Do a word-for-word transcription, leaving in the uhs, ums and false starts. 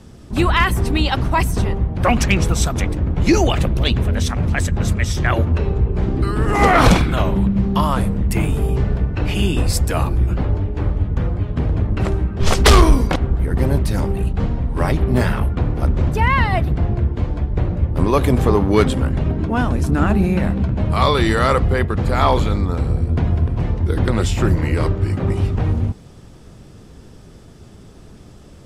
You asked me a question. Don't change the subject. You are to blame for this unpleasantness, Miss Snow. No, I'm D. He's dumb. You're gonna tell me right now. Uh, Dad! I'm looking for the woodsman. Well, he's not here. Holly, you're out of paper towels and uh, they're gonna string me up, Bigby.